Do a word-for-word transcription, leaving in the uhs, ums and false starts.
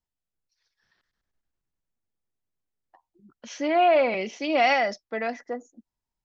Sí, sí es, pero es que es-